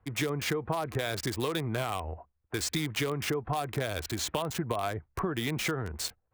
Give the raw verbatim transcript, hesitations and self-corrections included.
Steve Jones Show podcast is loading now. The Steve Jones Show podcast is sponsored by Purdy Insurance.